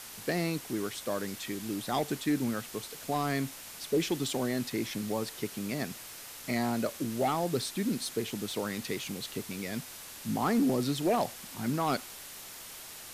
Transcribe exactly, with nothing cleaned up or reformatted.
bank. We were starting to lose altitude when we were supposed to climb. Spatial disorientation was kicking in. And while the student's spatial disorientation was kicking in, mine was as well. I'm not